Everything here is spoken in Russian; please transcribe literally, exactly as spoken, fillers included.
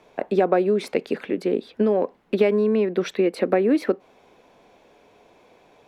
Я боюсь таких людей. Но я не имею в виду, что я тебя боюсь. Вот